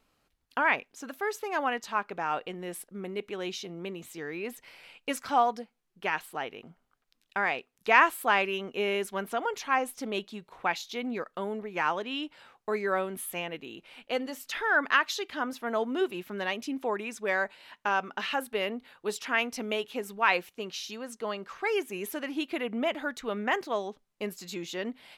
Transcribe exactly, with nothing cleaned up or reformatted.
All right, so the first thing I want to talk about in this manipulation mini-series is called gaslighting. All right, gaslighting is when someone tries to make you question your own reality or your own sanity. And this term actually comes from an old movie from the nineteen forties where um, a husband was trying to make his wife think she was going crazy so that he could admit her to a mental institution